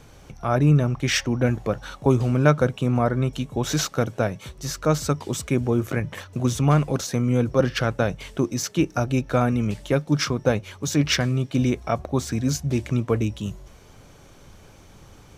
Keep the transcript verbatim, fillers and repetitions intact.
आरी नाम की स्टूडेंट पर कोई हमला करके मारने की कोशिश करता है, जिसका शक उसके बॉयफ्रेंड गुज़मान और सैमुअल पर जाता है। तो इसके आगे कहानी में क्या कुछ होता है उसे जानने के लिए आपको सीरीज़ देखनी पड़ेगी।